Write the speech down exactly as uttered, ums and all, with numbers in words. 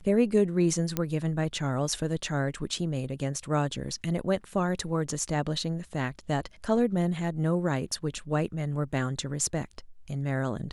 Very good reasons were given by Charles for the charge which he made against Rogers, and it went far towards establishing the fact that colored men had no rights which white men were bound to respect. In Maryland,